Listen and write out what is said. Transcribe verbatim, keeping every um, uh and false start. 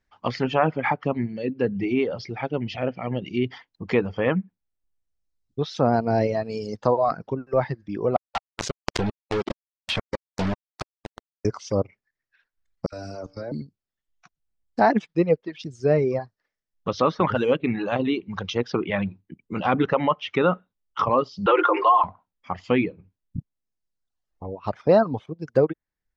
اصل مش عارف الحكم ادى قد ايه، اصل الحكم مش عارف عمل ايه وكده، فاهم؟ بص انا يعني طبعا كل واحد بيقول يخسر، فاهم؟ انت عارف الدنيا بتمشي ازاي يعني. بس اصلا خلي بس بالك ان الاهلي ما كانش هيكسب يعني من قبل كام ماتش كده، خلاص الدوري كان ضاع حرفيا. هو حرفيا المفروض الدوري